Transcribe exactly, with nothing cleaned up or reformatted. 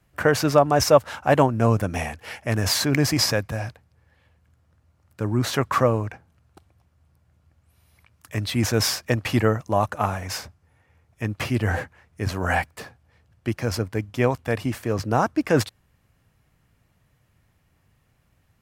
curses on myself. I don't know the man. And as soon as he said that, the rooster crowed. And Jesus and Peter lock eyes. And Peter is wrecked because of the guilt that he feels, not because